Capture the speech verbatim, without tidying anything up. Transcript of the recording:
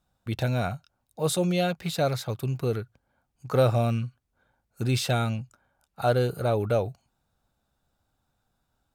बिथाङा असमिया फीसार सावथुनफोर ग्रहण, रिशांग आरो राउडआव